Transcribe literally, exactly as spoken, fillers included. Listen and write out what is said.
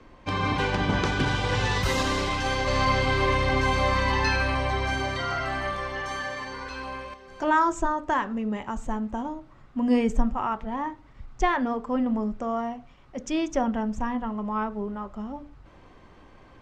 Cloud sao tại mình mày ở sam tao một người xăm phọ ra cha nó khôi nó mừng tôi chỉ chọn làm sai rằng là mọi vụ nó có